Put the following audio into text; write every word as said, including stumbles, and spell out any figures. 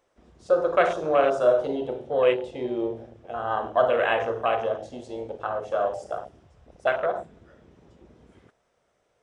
So the question was, uh, can you deploy to um, other Azure projects using the PowerShell stuff? Is that correct?